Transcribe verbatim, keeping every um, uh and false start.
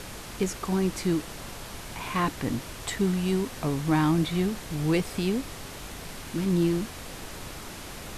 is going to happen to you, around you, with you, when you